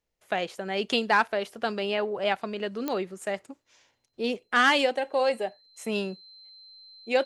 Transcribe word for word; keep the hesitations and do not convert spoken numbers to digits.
festa, né? E quem dá a festa também é, o, é a família do noivo, certo? E, ah, e outra coisa, sim. E